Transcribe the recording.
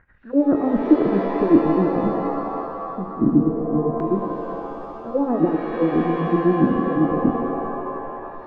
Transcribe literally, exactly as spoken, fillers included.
There are certain statements of the